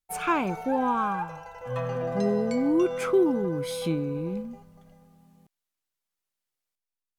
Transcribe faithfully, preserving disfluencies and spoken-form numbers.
菜花无处寻。